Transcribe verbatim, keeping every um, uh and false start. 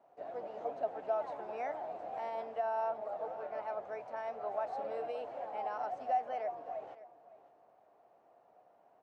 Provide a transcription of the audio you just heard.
For the Hotel for Dogs premiere, and uh, hope we're going to have a great time. Go watch the movie, and uh, I'll see you guys later.